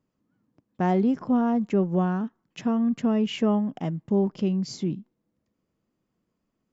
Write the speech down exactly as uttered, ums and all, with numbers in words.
Balli Kaur Jaswal Chan Choy Siong and Poh Kay Swee